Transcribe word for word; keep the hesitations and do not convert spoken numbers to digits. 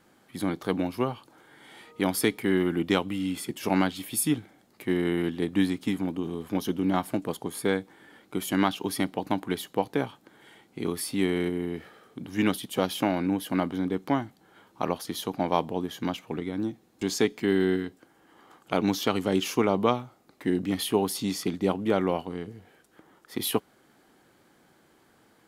Ils ont de très bons joueurs. Et on sait que le derby, c'est toujours un match difficile, que les deux équipes vont, vont se donner à fond parce qu'on sait que c'est un match aussi important pour les supporters. Et aussi, euh, vu notre situation, nous, si on a besoin des points, alors c'est sûr qu'on va aborder ce match pour le gagner. Je sais que l'atmosphère va être chaud là-bas, que bien sûr aussi c'est le derby, alors euh, c'est sûr.